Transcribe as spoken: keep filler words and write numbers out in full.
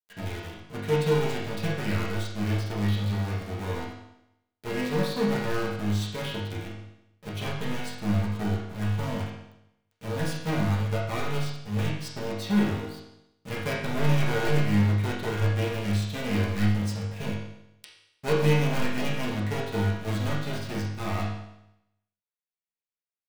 Makoto was a contemporary artist with installations all over the world, but he's also the heir of his specialty, the Japanese form called Nihon. In this form, the artist makes the materials. In fact, the morning of our interview, Makoto had been in his studio making some paint. What made me want to interview Makoto was not just his art,